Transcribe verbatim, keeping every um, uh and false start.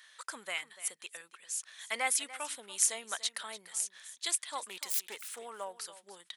"Welcome then," said the ogress, "and as you proffer me so much kindness, just help me to split four logs of wood."